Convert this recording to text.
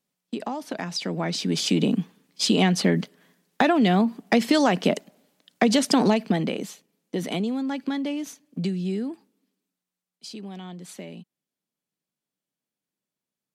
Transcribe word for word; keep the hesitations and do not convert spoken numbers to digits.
He also asked her why she was shooting. She answered, "I don't know. I feel like it. I just don't like Mondays. Does anyone like Mondays? Do you?" She went on to say,